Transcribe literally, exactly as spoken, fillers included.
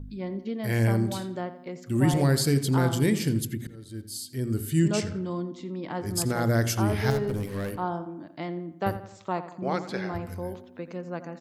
Yanjin is someone that is the reason why I say it's imagination um, is because it's in the future. Not known to me as it's much not as actually others, happening, right? Um, and that's like mostly my fault because, like I